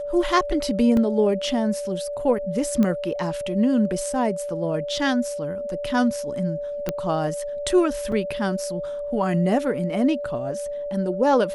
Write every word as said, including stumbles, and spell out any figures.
who happened to be in the Lord Chancellor's court this murky afternoon, besides the Lord Chancellor, the counsel in the cause, two or three counsel who are never in any cause, and the well of